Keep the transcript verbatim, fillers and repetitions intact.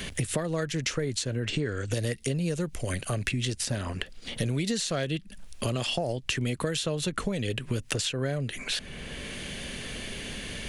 a far larger trade centered here than at any other point on Puget Sound, and we decided on a halt to make ourselves acquainted with the surroundings.